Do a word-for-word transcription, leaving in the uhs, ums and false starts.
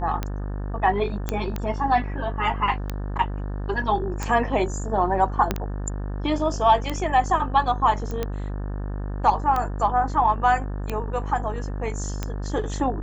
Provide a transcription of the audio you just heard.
啊，我感觉以前以前上上课还还还有那种午餐可以吃的那个盼头。其实说实话，就现在上班的话，其实早上早上上完班有个盼头，就是可以吃吃吃午